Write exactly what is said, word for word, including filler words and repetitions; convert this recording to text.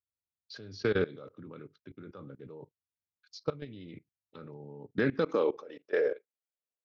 先生が車で送ってくれたんだけど、ふつかめに、あの、レンタカーを借りて